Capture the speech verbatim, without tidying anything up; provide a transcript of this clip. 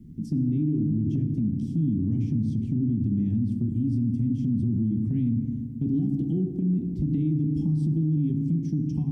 It's in NATO rejecting key Russian security demands for easing tensions over Ukraine, but left open today the possibility of future talks